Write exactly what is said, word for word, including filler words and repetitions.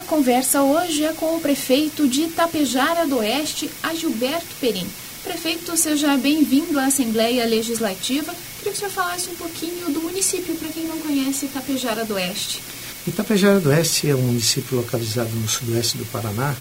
A conversa hoje é com o prefeito de Tapejara do Oeste, Agilberto Perim. Prefeito, seja bem-vindo à Assembleia Legislativa. Queria que o senhor falasse um pouquinho do município, para quem não conhece Tapejara do Oeste. Itapejara do Oeste é um município localizado no sudoeste do Paraná,